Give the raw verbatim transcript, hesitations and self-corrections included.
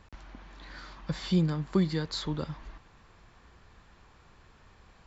афина выйди отсюда